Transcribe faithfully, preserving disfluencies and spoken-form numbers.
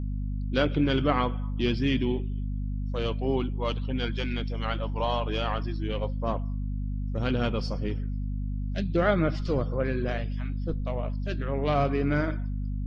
لكن البعض يزيد فيقول وأدخلنا الجنة مع الأبرار يا عزيز يا غفار، فهل هذا صحيح؟ الدعاء مفتوح ولله الحمد في الطواف، تدعو الله بما